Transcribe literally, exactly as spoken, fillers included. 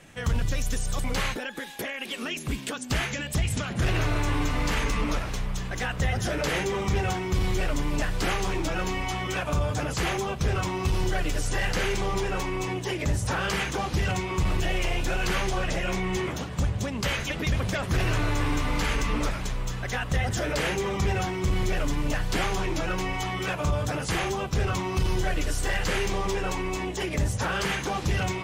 And to taste this open world, better prepare to get laced, because they're gonna taste my venom. I got that adrenaline in them, in them, not going with them, never gonna slow up in them, ready to snap any momentum, thinking it's time to go get them, they ain't gonna know what hit them, when they get beat with the venom. I got that adrenaline in them, in them, not going with them, never gonna slow up in them, ready to snap any momentum, thinking it's time to go get them.